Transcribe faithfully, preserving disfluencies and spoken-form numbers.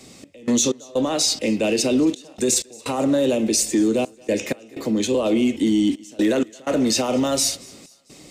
en un soldado más, en dar esa lucha, despojarme de la investidura de alcalde como hizo David y salir a luchar. Mis armas